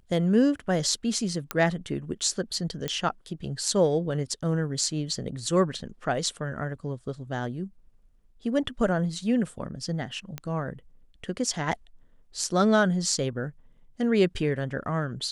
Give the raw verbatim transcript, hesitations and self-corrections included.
Then, moved by a species of gratitude which slips into the shopkeeping soul when its owner receives an exorbitant price for an article of little value, he went to put on his uniform as a National Guard, took his hat, slung on his saber, and reappeared under arms.